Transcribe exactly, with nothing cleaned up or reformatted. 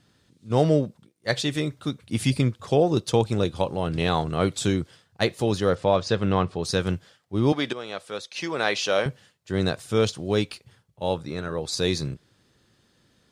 normal. Actually, if you can, if you can call the Talking League hotline now on oh two eight four oh five seven nine four seven, we will be doing our first Q and A show during that first week of the N R L season.